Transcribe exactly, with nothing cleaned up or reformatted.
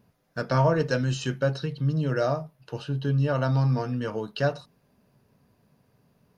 La parole est à Monsieur Patrick Mignola, pour soutenir l'amendement numéro quatre.